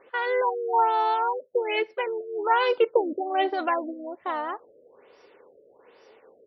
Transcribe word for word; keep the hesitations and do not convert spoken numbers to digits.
ฮัลโหลคริสเป็นไงบ้างคิดถึงจังเลยสบายดีไหมคะ